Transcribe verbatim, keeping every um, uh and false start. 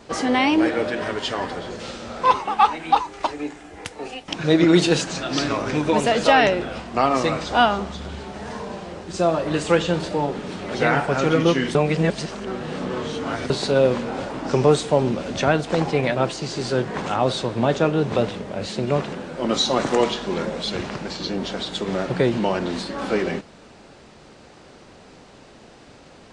What's your name? Maybe I didn't have a childhood. maybe, maybe, maybe we just move on. Was that a joke? No, no, no. Oh. These are illustrations for, again, for Tulumuk. It was uh, composed from a child's painting, and perhaps this is a house of my childhood, but I think not. On a psychological level, see, this is interesting, talking about okay. mind and feeling.